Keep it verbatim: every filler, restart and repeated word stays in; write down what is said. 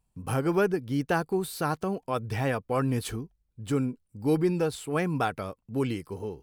भगवद् गीताको सातौँ अध्याय पढ्नेछु, जुन गोविन्द स्वयंबाट बोलिएको हो।